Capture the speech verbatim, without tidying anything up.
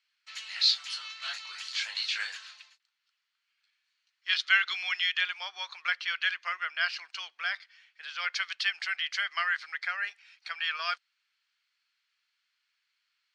Yes, I'm back with Trendy Trev. Yes, very good morning, you Daily Mob. Welcome back to your daily program, National Talk Black. It is I, Trevor Tim, Trendy Trev, Murray from the Curry, coming to you live.